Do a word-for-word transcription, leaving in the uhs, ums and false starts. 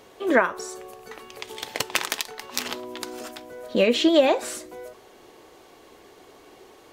Raindrops. Here she is.